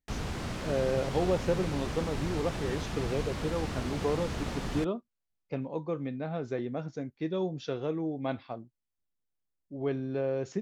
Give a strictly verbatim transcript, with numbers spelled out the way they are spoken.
آه، هو ساب المنظمة دي وراح يعيش في الغابة كده، وكان له جارة ست كبيرة كان مؤجر منها زي مخزن كده ومشغله منحل. والست